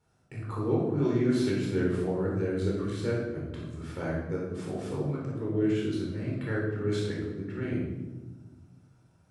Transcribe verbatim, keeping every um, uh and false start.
In colloquial usage, therefore, there is a presentment of the fact that the fulfillment of a wish is a main characteristic of the dream.